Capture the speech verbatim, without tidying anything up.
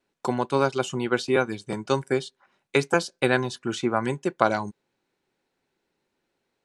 Como todas las universidades de entonces, estas eran exclusivamente para hombres.